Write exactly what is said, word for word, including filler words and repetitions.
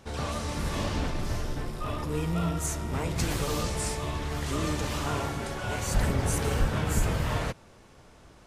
Gwyn's mighty lords ruled upon western spirits.